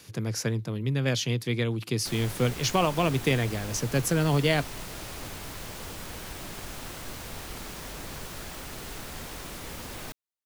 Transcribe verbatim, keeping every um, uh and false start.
meg szerintem, hogy minden verseny hétvégére úgy készüljön föl, és vala, valami tényleg elveszett. Egyszerűen, ahogy el